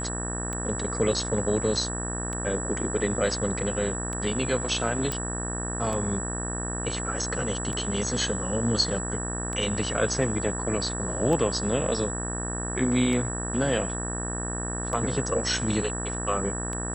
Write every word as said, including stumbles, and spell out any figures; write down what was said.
und der Koloss von Rhodos. Äh, gut, über den weiß man generell weniger wahrscheinlich. Ähm, ich weiß gar nicht, die chinesische Mauer muss ja ähnlich alt sein wie der Koloss von Rhodos, ne? Also irgendwie, naja, fand ich jetzt auch schwierig, die Frage.